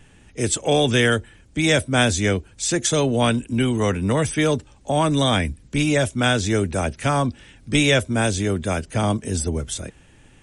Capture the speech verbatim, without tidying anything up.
It's all there. B F Mazzeo, six oh one New Road in Northfield. Online, b f mazzeo dot com. b f mazzeo dot com is the website.